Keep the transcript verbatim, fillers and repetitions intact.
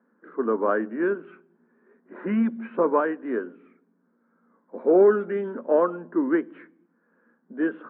full of ideas, heaps of ideas, holding on to which this